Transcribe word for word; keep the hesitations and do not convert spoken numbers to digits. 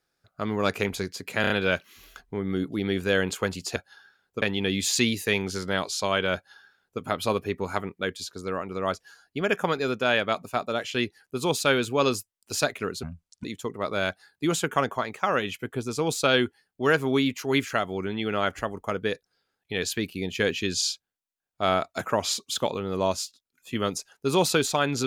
I remember when I came to, to Canada, when we moved, we moved there in twenty ten, then, you know, you see things as an outsider that perhaps other people haven't noticed because they're under their eyes. You made a comment the other day about the fact that actually there's also, as well as the secularism mm. that you've talked about there, you also kind of quite encouraged, because there's also, wherever we, we've travelled, and you and I have travelled quite a bit, you know, speaking in churches uh, across Scotland in the last few months, there's also signs of